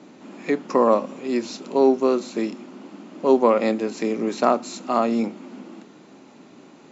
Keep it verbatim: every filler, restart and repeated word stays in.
April is over, the, over and the results are in.